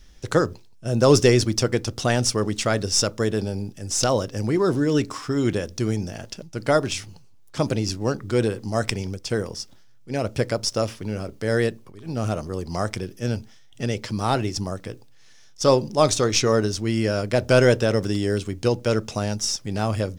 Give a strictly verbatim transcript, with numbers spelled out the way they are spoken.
the curb. In those days, we took it to plants where we tried to separate it and, and sell it, and we were really crude at doing that. The garbage companies weren't good at marketing materials. We knew how to pick up stuff, we knew how to bury it, but we didn't know how to really market it in, in a commodities market. So long story short is we uh, got better at that over the years. We built better plants. We now have